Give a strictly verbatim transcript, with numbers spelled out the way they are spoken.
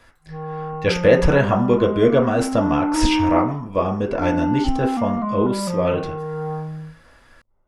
Der spätere Hamburger Bürgermeister Max Schramm war mit einer Nichte von Oswald.